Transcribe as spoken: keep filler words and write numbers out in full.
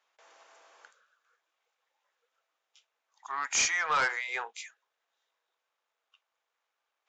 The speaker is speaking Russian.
включи новинки